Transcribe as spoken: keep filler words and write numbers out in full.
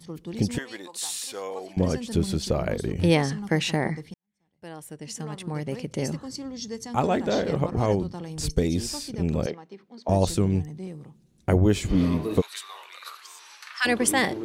contributed so much to society. Yeah, for sure. But also there's so much more they could do. I like that, how space and like awesome. I wish we focused more on Earth. one hundred percent.